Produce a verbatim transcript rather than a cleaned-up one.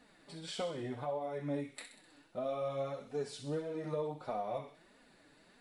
To show you how I make uh, this really low carb